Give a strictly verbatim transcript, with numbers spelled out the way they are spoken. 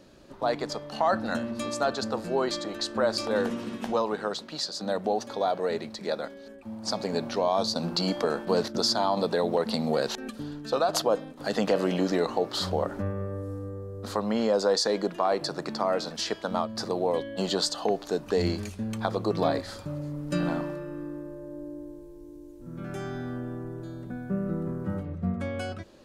Like it's a partner. It's not just a voice to express their well-rehearsed pieces, and they're both collaborating together. It's something that draws them deeper with the sound that they're working with. So that's what I think every luthier hopes for. For me, as I say goodbye to the guitars and ship them out to the world, you just hope that they have a good life, you know.